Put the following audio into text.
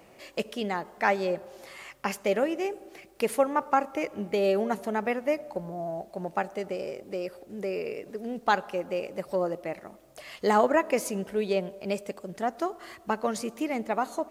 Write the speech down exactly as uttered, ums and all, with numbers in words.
esquina calle Asteroide, que forma parte de una zona verde como, como parte de, de, de, de un parque de, de juego de perro. La obra que se incluye en este contrato va a consistir en trabajos